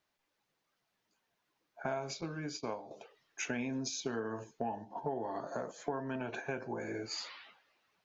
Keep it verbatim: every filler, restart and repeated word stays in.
As a result, trains serve Whampoa at four-minute headways.